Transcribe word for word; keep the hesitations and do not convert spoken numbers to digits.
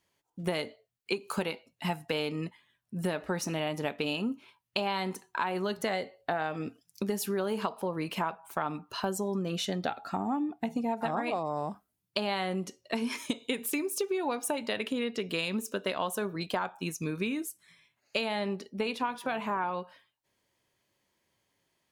that it couldn't have been the person it ended up being. And I looked at um, this really helpful recap from puzzle nation dot com. I think I have that oh. right. And it seems to be a website dedicated to games, but they also recap these movies. And they talked about how